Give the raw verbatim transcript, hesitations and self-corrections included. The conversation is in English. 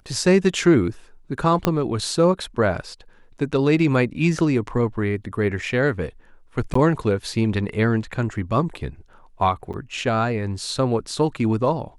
To say the truth, the compliment was so expressed that the lady might easily appropriate the greater share of it, for Thorncliff seemed an errant country bumpkin, awkward, shy, and somewhat sulky withal.